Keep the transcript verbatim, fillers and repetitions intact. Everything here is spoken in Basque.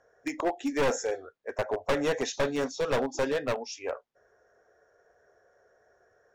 Diko kidea zen, eta konpainiak Espainian zuen laguntzaile nagusia.